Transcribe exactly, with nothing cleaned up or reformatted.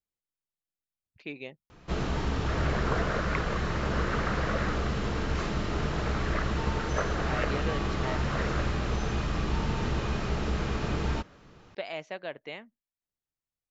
ठीक है। आइडिया तो अच्छा है। तो ऐसा करते हैं,